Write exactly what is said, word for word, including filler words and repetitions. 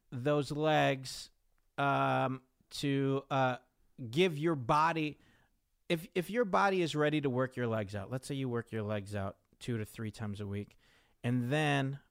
those legs um, to uh, give your body, if if your body is ready to work your legs out, let's say you work your legs out two to three times a week, and then